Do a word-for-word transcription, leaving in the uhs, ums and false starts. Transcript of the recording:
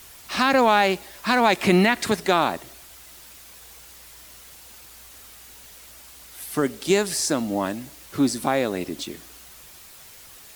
How do I, how do I connect with God? Forgive someone who's violated you.